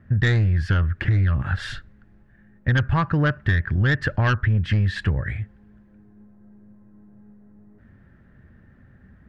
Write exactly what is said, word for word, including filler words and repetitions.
Days of Chaos, an apocalyptic lit R P G story.